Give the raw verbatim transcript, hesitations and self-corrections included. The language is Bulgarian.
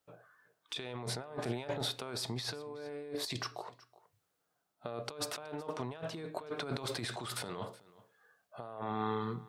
че емоционална интелигентност в този смисъл е всичко. А, тоест това е едно понятие, което е доста изкуствено. Ам,